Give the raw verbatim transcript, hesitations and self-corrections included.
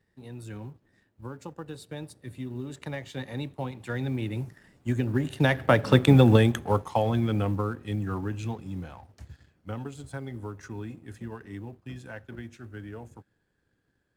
In Zoom. Virtual participants, if you lose connection at any point during the meeting, you can reconnect by clicking the link or calling the number in your original email. Members attending virtually, if you are able, please activate your video for